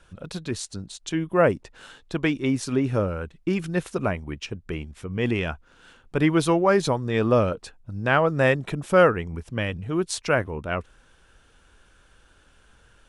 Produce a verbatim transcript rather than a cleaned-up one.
at a distance too great to be easily heard, even if the language had been familiar. But he was always on the alert, and now and then conferring with men who had straggled out